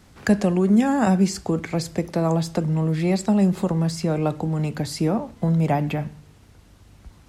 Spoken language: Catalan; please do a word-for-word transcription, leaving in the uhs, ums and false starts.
Catalunya ha viscut respecte de les tecnologies de la informació i la comunicació un miratge.